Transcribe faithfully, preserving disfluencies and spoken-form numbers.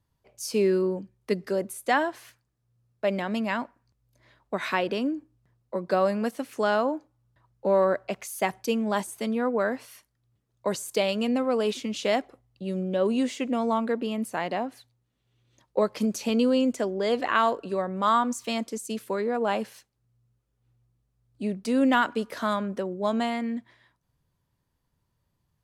to the good stuff by numbing out or hiding or going with the flow or accepting less than your worth or staying in the relationship you know you should no longer be inside of, or continuing to live out your mom's fantasy for your life, you do not become the woman